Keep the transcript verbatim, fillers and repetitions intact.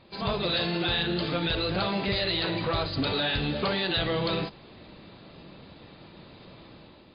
Smuggling man from Middletown, Katy and Crossmaglen, for you never will